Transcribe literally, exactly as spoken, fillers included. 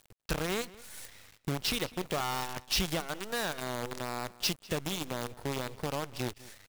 tre in Cile, appunto a Chiyang, una cittadina in cui ancora oggi